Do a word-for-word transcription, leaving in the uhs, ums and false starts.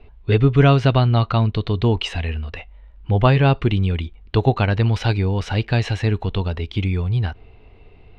ウェブブラウザ版のアカウントと同期されるので、モバイルアプリによりどこからでも作業を再開させることができるようになった。